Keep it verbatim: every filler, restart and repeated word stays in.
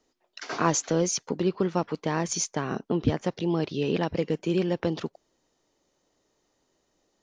Astăzi, publicul va putea asista, în piața primăriei, la pregătirile pentru